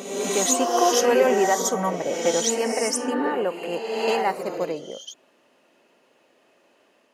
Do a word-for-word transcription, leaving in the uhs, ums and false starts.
Yoshiko suele olvidar su nombre, pero siempre estima lo que él hace por ellos.